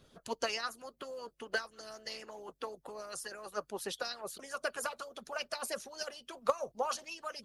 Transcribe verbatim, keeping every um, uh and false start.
Потаязмото отдавна не е имало толкова сериозна посещаемост. И за наказателното поле тази се фудари тук гол. Може ли има ли